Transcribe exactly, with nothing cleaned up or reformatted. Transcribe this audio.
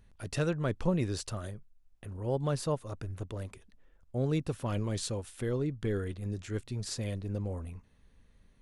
I tethered my pony this time and rolled myself up in the blanket, only to find myself fairly buried in the drifting sand in the morning.